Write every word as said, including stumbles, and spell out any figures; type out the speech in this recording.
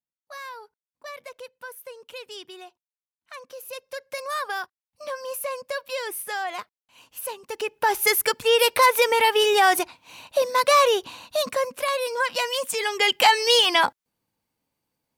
Wow, guarda che posto incredibile! Anche se è tutto nuovo, non mi sento più sola. Sento che posso scoprire cose meravigliose e magari incontrare nuovi amici lungo il cammino.